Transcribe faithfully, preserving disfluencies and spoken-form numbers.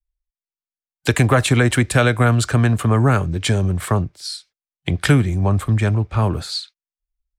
The congratulatory telegrams come in from around the German fronts, including one from General Paulus.